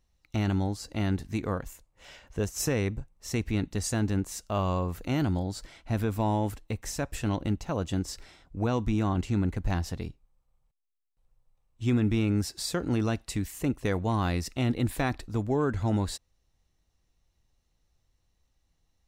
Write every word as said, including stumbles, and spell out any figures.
animals, and the earth. The Tseb, sapient descendants of animals, have evolved exceptional intelligence well beyond human capacity. Human beings certainly like to think they're wise, and in fact the word Homo